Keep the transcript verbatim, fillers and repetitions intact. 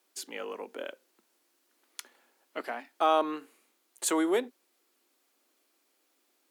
me a little bit. Okay. Um, so we went